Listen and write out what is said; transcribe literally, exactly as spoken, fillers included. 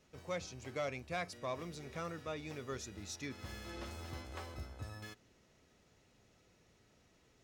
Of questions regarding tax problems encountered by university students.